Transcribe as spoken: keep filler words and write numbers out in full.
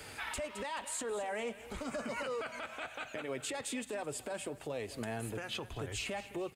Take that, Sir Larry. Anyway, checks used to have a special place, man. Special the, place. The checkbook